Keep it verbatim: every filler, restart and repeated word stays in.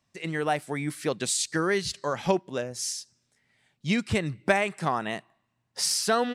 in your life where you feel discouraged or hopeless, you can bank on it. Someone